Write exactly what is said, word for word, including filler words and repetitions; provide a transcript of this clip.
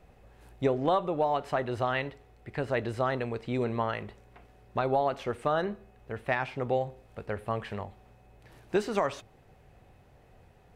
You'll love the wallets I designed because I designed them with you in mind. My wallets are fun, they're fashionable, but they're functional. This is our